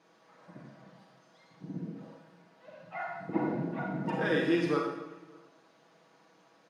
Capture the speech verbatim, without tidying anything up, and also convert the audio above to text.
Hey, here's what